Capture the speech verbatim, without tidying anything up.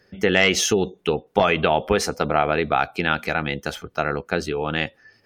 lei sotto, poi dopo è stata brava Rybakina chiaramente a sfruttare l'occasione